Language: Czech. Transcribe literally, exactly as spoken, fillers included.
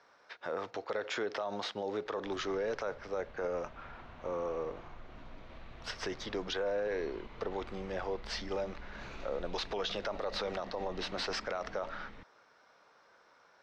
pokračuje tam, smlouvy prodlužuje, tak, tak se cítí dobře. Prvotním jeho cílem, nebo společně tam pracujeme na tom, aby jsme se zkrátka